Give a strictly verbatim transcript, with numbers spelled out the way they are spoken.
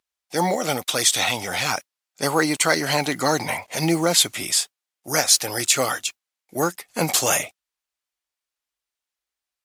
They're more than a place to hang your hat. They're where you try your hand at gardening and new recipes. Rest and recharge. Work and play.